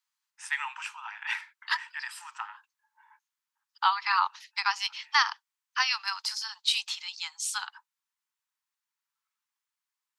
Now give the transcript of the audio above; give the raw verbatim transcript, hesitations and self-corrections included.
形容不出来的，有点复杂。OK， 好，没关系。那它有没有就是很具体的颜色？